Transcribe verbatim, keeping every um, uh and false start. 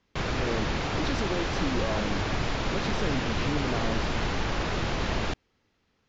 And it's just a way to, um, let's just say, dehumanize